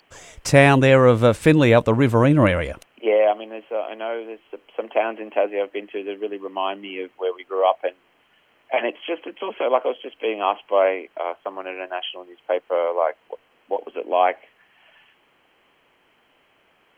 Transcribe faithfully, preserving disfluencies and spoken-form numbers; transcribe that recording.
town there of uh, Finley up the Riverina area. Yeah, I mean, there's, uh, I know there's some towns in Tassie I've been to that really remind me of where we grew up, and and it's just, it's also, like I was just being asked by uh, someone in a national newspaper, like, what, what was it like